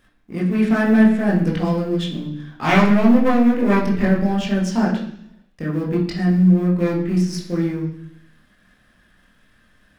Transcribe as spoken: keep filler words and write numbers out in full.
If we find my friend the tall Englishman, either on the road or at the Père Blanchard's hut, there will be ten more gold pieces for you.